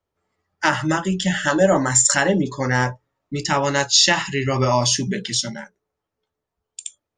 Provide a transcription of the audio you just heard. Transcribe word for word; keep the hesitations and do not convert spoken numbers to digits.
احمقی که همه را مسخره میکند میتواند شهری را به آشوب بکشاند.